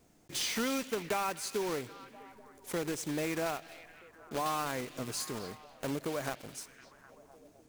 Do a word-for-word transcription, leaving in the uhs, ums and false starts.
The truth of God's story for this made-up lie of a story. And look at what happens.